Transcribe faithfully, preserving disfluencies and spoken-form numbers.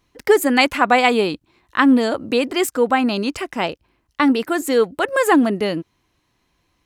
गोजोन्नाय थाबाय आयै, आंनो बे ड्रेसखौ बायनायनि थाखाय। आं बेखौ जोबोद मोजां मोनदों।